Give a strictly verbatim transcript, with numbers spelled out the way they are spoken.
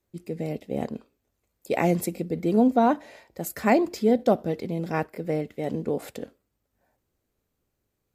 gewählt werden. Die einzige Bedingung war, dass kein Tier doppelt in den Rat gewählt werden durfte.